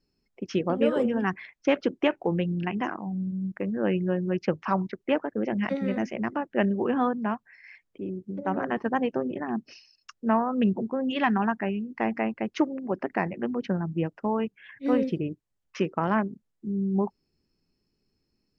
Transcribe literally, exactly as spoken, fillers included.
Thì chỉ có Đúng ví dụ như rồi. là sếp trực tiếp của mình, lãnh đạo cái người người người trưởng phòng trực tiếp các thứ chẳng hạn, thì người ta Ừm. sẽ nắm bắt gần gũi hơn, đó. Thì tóm lại là Ừm. thật ra thì tôi nghĩ là nó mình cũng cứ nghĩ là nó là cái cái cái cái chung của tất cả những cái môi trường làm việc thôi. Tôi Ừm. chỉ để chỉ có là, ừm, mối